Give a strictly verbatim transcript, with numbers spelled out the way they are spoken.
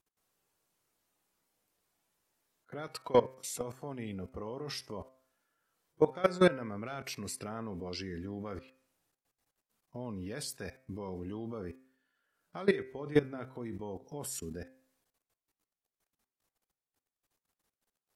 Kratko, Sofonijino proroštvo pokazuje nam mračnu stranu Božije ljubavi. On jeste Bog ljubavi, ali je podjednako i Bog osude.